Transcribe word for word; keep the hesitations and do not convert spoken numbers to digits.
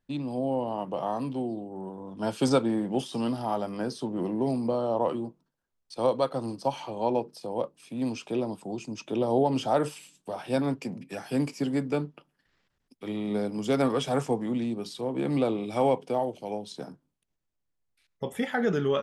إن هو بقى عنده نافذة بيبص منها على الناس وبيقول لهم بقى رأيه، سواء بقى كان صح غلط، سواء في مشكلة ما فيهوش مشكلة. هو مش عارف أحيانا كد- أحيان كتير جدا المذيع ده مبيبقاش عارف هو بيقول إيه، بس هو بيملى الهوا بتاعه وخلاص يعني. طب في حاجة دلوقتي